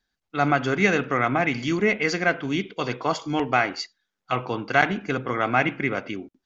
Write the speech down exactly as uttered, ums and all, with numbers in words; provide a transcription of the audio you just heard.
La majoria del programari lliure és gratuït o de cost molt baix, al contrari que el programari privatiu.